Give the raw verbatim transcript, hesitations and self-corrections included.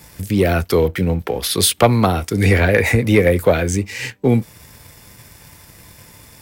inviato più non posso, spammato direi direi quasi, un